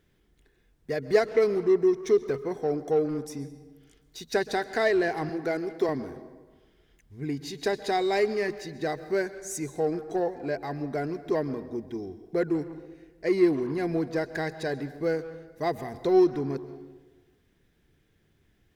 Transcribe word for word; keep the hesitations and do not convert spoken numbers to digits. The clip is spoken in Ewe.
Biabia kple ŋuɖoɖo tso teƒe xɔŋkɔwo ŋuti. Tsitsatsa kae le amuganutoa me? Ʋli tsitsatsa lae nye tsidzaƒe si xɔ ŋkɔ le amuganutoa me godoo kpe ɖo eye wònye modzaka tsaɖiƒe vavãtɔwo dome.